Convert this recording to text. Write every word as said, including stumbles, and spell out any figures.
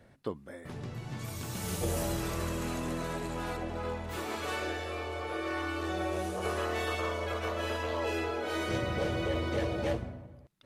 Molto bene.